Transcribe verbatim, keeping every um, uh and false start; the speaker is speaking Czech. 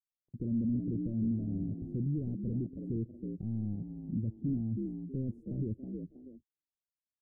mentre ten přebírá produkci a začíná to stavět.